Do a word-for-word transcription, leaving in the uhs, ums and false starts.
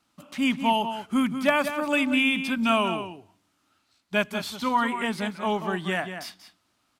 people who desperately need to know that the story isn't over yet.